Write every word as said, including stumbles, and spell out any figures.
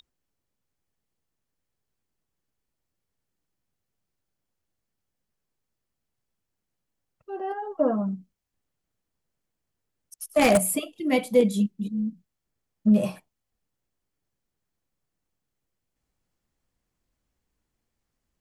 Caramba. É, sempre mete dedinho. É.